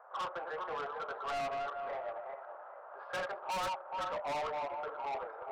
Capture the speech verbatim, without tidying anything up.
perpendicular to the ground you can. The second part is to always keep it moving.